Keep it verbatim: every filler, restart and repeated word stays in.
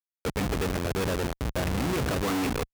de repente de la ladera de la montaña y acabó en el